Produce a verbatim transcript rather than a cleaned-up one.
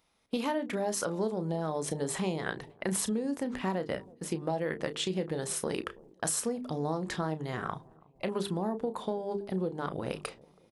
He had a dress of little Nell's in his hand, and smoothed and patted it as he muttered that she had been asleep, asleep a long time now, and was marble cold and would not wake.